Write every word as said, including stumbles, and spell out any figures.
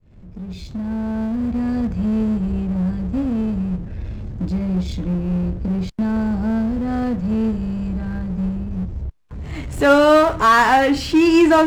Krishna Radhe Radhe Jai Shri Krishna Radhe Radhe. So uh, she is also